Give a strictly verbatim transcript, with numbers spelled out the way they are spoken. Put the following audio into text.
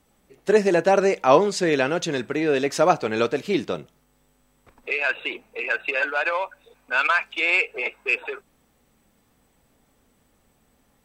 tres de la tarde a once de la noche en el predio del Ex Abasto, en el Hotel Hilton. Es así, es así, Álvaro, nada más que este, se